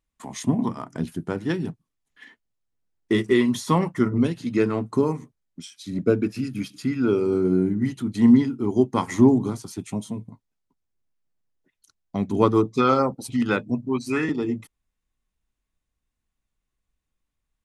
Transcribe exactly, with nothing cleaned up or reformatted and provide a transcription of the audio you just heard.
Franchement, elle fait pas vieille. Et, et il me semble que le mec, il gagne encore, si je dis pas de bêtises, du style euh, huit ou dix mille euros par jour grâce à cette chanson, quoi. En droit d'auteur, parce qu'il a composé, il a écrit.